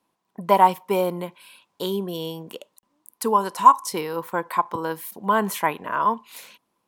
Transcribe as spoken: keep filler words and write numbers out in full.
that I've been aiming to want to talk to for a couple of months right now.